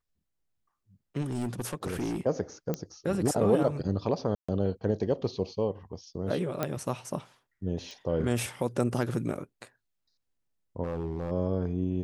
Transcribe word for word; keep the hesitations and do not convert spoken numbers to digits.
مم، إيه أنت بتفكر في إيه؟ كازكس كازكس لا كازكس، انا أه يا بقول لك، عم. انا خلاص، انا أنا كانت اجابه الصرصار، بس ماشي. أيوه أيوه، صح صح. ماشي طيب. ماشي، حط أنت حاجة في دماغك. والله